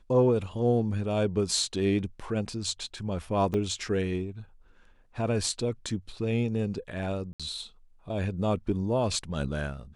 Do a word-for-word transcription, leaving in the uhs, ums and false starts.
Oh, at home had I but stayed, prenticed to my father's trade, had I stuck to plane and adze, I had not been lost, my lad.